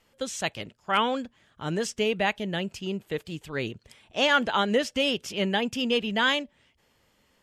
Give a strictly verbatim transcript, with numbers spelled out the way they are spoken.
the Second, crowned on this day back in nineteen fifty-three. And on this date in nineteen eighty-nine,